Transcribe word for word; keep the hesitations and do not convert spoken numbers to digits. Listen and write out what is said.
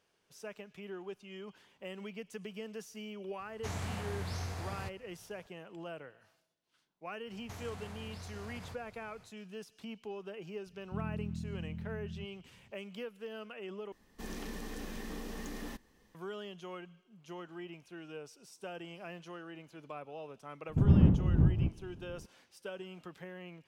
Second Peter with you, and we get to begin to see, why did Peter write a second letter? Why did he feel the need to reach back out to this people that he has been writing to and encouraging and give them a little... I've really enjoyed enjoyed reading through this, studying. I enjoy reading through the Bible all the time, but I've really enjoyed reading through this, studying, preparing